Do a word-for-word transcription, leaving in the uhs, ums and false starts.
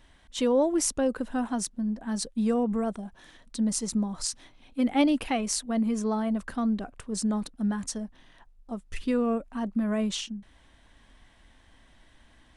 She always spoke of her husband as "your brother" to Missus Moss, in any case when his line of conduct was not a matter of pure admiration.